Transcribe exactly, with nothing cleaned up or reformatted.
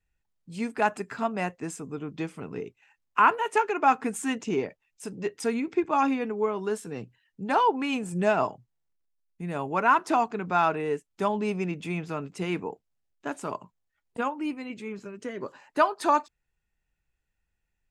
you've got to come at this a little differently. I'm not talking about consent here. So, so you people out here in the world listening, no means no. You know, what I'm talking about is don't leave any dreams on the table. That's all. Don't leave any dreams on the table. Don't talk